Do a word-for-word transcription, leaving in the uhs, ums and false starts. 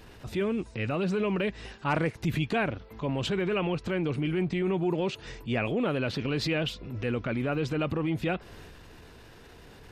Edades del Hombre a rectificar como sede de la muestra en dos mil veintiuno Burgos y alguna de las iglesias de localidades de la provincia